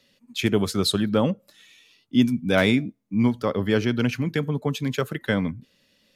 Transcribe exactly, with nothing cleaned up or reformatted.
tira você da solidão. E daí no, eu viajei durante muito tempo no continente africano.